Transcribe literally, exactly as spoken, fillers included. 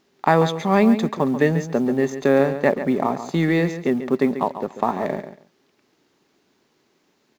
I was trying to convince the minister that we are serious in putting out the fire.